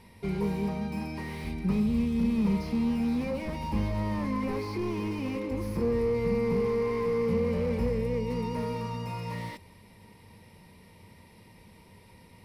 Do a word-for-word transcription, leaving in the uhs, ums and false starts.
你今夜添了心碎。